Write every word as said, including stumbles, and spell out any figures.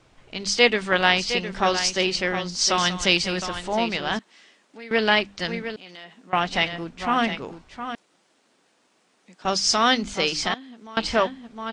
Instead of relating cos theta and sine theta with a formula, we relate them in a right-angled triangle. Because sine theta might help